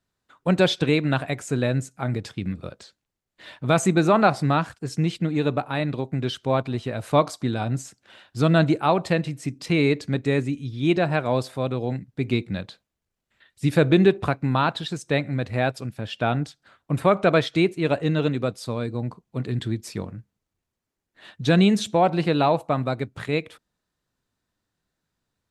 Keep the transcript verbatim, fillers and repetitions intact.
und das Streben nach Exzellenz angetrieben wird. Was sie besonders macht, ist nicht nur ihre beeindruckende sportliche Erfolgsbilanz, sondern die Authentizität, mit der sie jeder Herausforderung begegnet. Sie verbindet pragmatisches Denken mit Herz und Verstand und folgt dabei stets ihrer inneren Überzeugung und Intuition. Janines sportliche Laufbahn war geprägt